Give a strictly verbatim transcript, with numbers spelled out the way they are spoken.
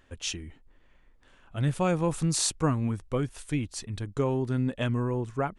virtue. And if I have often sprung with both feet into gold and emerald wrapped